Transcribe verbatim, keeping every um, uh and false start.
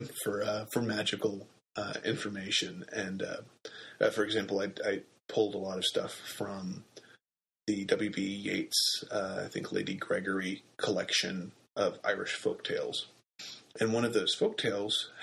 for uh, for magical uh, information. And uh, uh, for example, I, I pulled a lot of stuff from the W B Yeats, uh, I think Lady Gregory collection of Irish folktales. And one of those folktales